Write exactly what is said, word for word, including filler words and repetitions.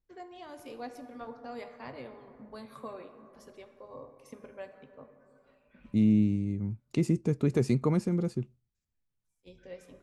Entretenido, sí, igual siempre me ha gustado viajar, es un, un buen hobby, un pasatiempo que siempre practico. ¿Y qué hiciste? ¿Estuviste cinco meses en Brasil? Y estoy